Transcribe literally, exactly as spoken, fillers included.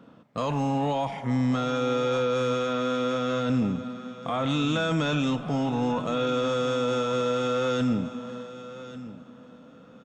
الرحمن علم القرآن